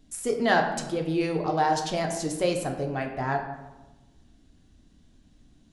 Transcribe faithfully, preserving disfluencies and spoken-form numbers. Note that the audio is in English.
sitting up to give you a last chance to say something like that.